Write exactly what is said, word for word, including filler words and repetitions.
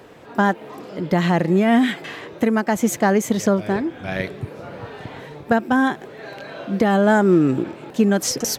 Pak Daharnya. Terima kasih sekali Sri Sultan. Baik, baik. Bapak dalam keynote